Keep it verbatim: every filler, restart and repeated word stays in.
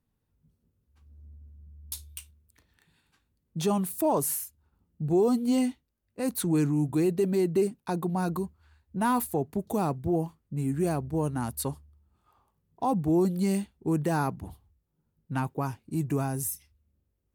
John Foss bụ onye etuwere ugo edemede agụmagụ n'afọ puku abụọ na iri abụọ na atọ. Ọ bụ onye odeabụ nakwa iduazị.